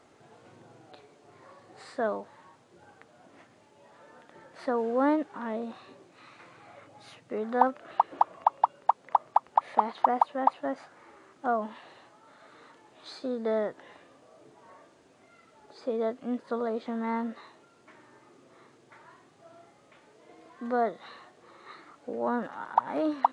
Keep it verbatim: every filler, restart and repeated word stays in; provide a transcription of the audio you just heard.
So, so when I speed up, fast, fast, fast, fast, oh, see that, see that installation, man. But when I